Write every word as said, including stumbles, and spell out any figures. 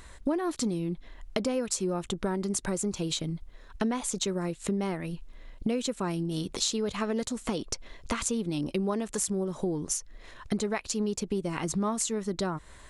One afternoon, a day or two after Brandon's presentation, a message arrived from Mary, notifying me that she would have a little fete that evening in one of the smaller halls, and directing me to be there as Master of the Dance.